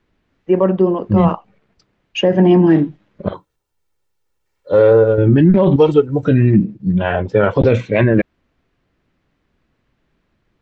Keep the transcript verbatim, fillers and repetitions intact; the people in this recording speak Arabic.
دي برضو مم. نقطة شايفة ان هي مهمة. آه. آه، من النقط برضو اللي ممكن يعني ناخدها في عين